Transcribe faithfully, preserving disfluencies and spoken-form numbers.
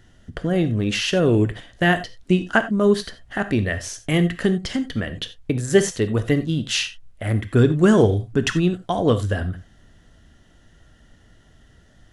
plainly showed that the utmost happiness and contentment existed within each, and goodwill between all of them.